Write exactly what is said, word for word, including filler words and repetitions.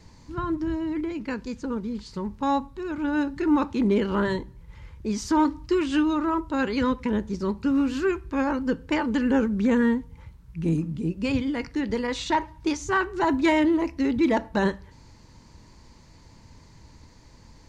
Vendeux, les gars qui sont riches sont pas peureux que moi qui n'ai rien. Ils sont toujours en peur et en crainte, ils ont toujours peur de perdre leurs biens. Gai, gai, gai, la queue de la chatte et ça va bien la queue du lapin.